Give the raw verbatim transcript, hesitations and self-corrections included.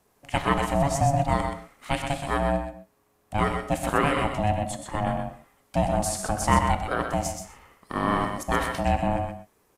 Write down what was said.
Gerade für Wissensmittel richtig an, ja, die Freiheit leben zu können, die uns Konzert erlaubt ist, äh, das Nachtleben,